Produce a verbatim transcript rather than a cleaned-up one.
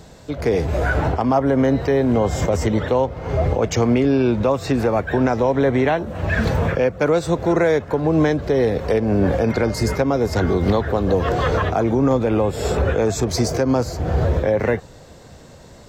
Que amablemente nos facilitó ocho mil dosis de vacuna doble viral, eh, pero eso ocurre comúnmente en, entre el sistema de salud, ¿no? Cuando alguno de los eh, subsistemas eh,